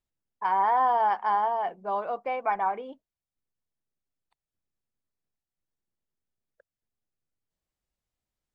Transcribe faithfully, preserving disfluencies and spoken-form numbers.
À, à, rồi ok bà nói đi.